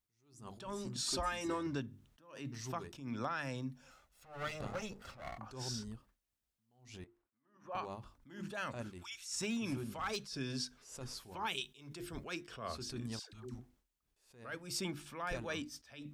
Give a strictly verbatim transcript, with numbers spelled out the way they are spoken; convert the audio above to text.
Don't sign on the dotted fucking line for a weight class. Dormir, manger, boire, move down. Aller, We've seen venir, fighters fight in different weight classes. Se tenir debout, faire, right? We've seen flyweights take